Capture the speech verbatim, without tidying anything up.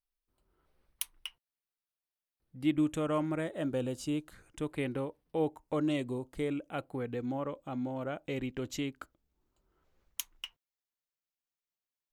Ji duto romre e mbele chik to kendo ok onego kel akwede moro amora e rito chik.